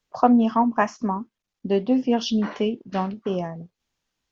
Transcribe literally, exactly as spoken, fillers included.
Premier embrassement de deux virginités dans l'idéal.